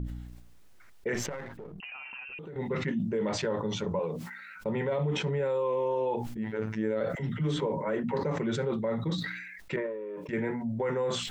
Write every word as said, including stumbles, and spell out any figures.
Exacto. Tengo un perfil demasiado conservador. A mí me da mucho miedo invertir. Incluso hay portafolios en los bancos que tienen buenos